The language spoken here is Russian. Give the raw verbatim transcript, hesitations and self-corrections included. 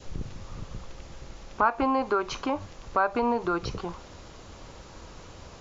Папины дочки, папины дочки.